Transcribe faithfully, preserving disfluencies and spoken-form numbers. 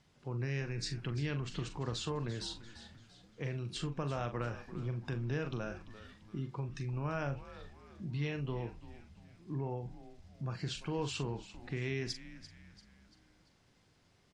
poner en sintonía nuestros corazones en su palabra y entenderla y continuar viendo lo majestuoso que es